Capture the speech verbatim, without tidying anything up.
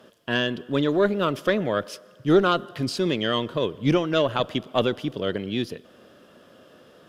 And when you're working on frameworks, you're not consuming your own code. You don't know how peop- other people are going to use it.